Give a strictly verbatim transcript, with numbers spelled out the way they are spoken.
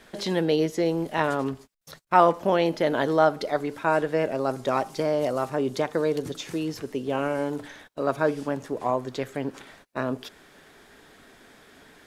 Such an amazing um, PowerPoint, and I loved every part of it. I love Dot Day. I love how you decorated the trees with the yarn. I love how you went through all the different um,